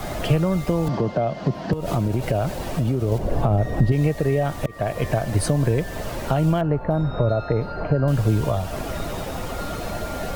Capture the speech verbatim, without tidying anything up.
ᱠᱷᱮᱞᱳᱰ ᱫᱚ ᱜᱚᱴᱟ ᱩᱛᱛᱚᱨ ᱟᱢᱮᱨᱤᱠᱟ, ᱤᱭᱩᱨᱳᱯ ᱟᱨ ᱡᱮᱜᱮᱫ ᱨᱮᱭᱟᱜ ᱮᱴᱟᱜ ᱮᱴᱟᱜ ᱫᱤᱥᱚᱢ ᱨᱮ ᱟᱭᱢᱟ ᱞᱮᱠᱟᱱ ᱦᱚᱨᱟᱛᱮ ᱠᱷᱮᱞᱳᱰ ᱦᱩᱭᱩᱜᱼᱟ।